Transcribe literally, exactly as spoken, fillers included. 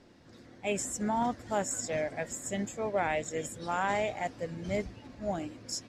A small cluster of central rises lie at the midpoint